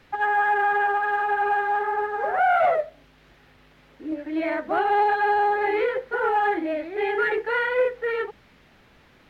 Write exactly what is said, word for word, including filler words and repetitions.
И хлеба, и соли, и горькой,